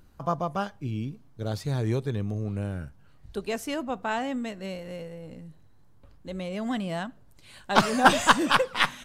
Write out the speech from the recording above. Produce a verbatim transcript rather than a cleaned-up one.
papá, papá, y gracias a Dios tenemos una... Tú que has sido papá de, de, de, de, de media humanidad, ¿alguna vez,